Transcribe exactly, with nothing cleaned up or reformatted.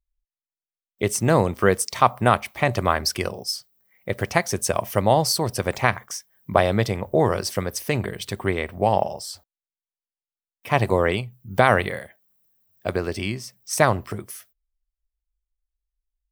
It's known for its top-notch pantomime skills. It protects itself from all sorts of attacks by emitting auras from its fingers to create walls. Category: Barrier. Abilities: Soundproof.